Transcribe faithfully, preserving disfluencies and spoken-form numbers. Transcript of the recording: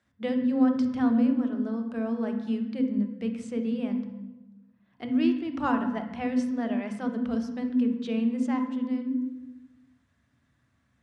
Don't you want to tell me what a little girl like you did in a big city and... and read me part of that Paris letter I saw the postman give Jane this afternoon?